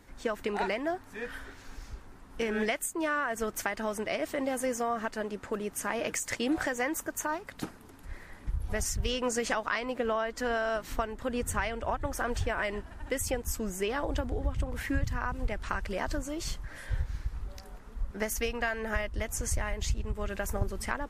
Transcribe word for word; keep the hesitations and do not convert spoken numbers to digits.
hier auf dem Gelände. Im letzten Jahr, also zweitausendelf in der Saison, hat dann die Polizei extrem Präsenz gezeigt, weswegen sich auch einige Leute von Polizei und Ordnungsamt hier ein bisschen zu sehr unter Beobachtung gefühlt haben. Der Park leerte sich, weswegen dann halt letztes Jahr entschieden wurde, dass noch ein sozialer